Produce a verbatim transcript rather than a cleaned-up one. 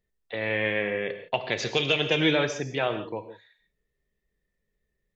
Eh, ok, se quello davanti a lui l'avesse bianco.